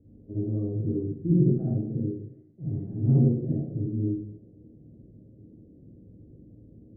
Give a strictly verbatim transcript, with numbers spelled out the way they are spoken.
We're going to see the crisis and another set of new